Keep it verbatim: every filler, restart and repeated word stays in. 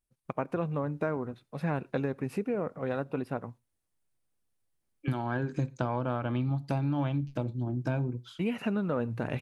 Aparte de los noventa euros. O sea, ¿el del principio o ya lo actualizaron? No, el que está ahora, ahora mismo está en noventa los noventa euros. Sigue estando en noventa. Es